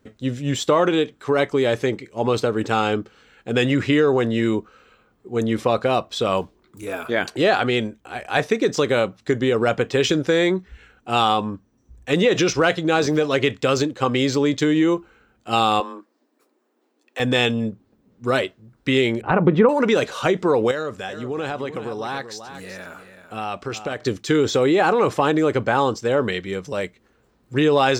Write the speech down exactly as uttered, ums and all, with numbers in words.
You've you started it correctly, I think, almost every time, and then you hear when you when you fuck up. So yeah, yeah, yeah. I mean, I, I think it's like a could be a repetition thing, um, and yeah, just recognizing that like it doesn't come easily to you, um, and then right being. I don't, but you don't want to be like hyper aware of that. You want to have like a relaxed, like a relaxed yeah. uh, perspective too. So yeah, I don't know, finding like a balance there maybe of like. Realizing